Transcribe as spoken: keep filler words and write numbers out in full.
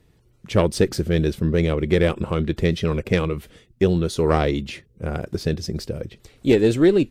child sex offenders from being able to get out in home detention on account of illness or age uh, at the sentencing stage. Yeah, there's really